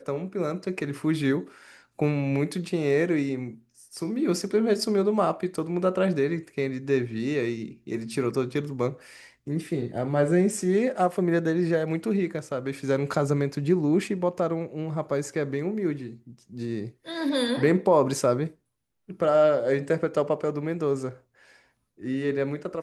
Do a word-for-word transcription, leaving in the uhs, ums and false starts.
tão pilantra que ele fugiu com muito dinheiro e sumiu, simplesmente sumiu do mapa e todo mundo atrás dele, quem ele devia e ele tirou todo o dinheiro do banco. Enfim, a- mas em si a família dele já é muito rica, sabe? Eles fizeram um casamento de luxo e botaram um, um rapaz que é bem humilde, de Uhum. bem pobre, sabe? Pra interpretar o papel do Mendoza. E ele é muito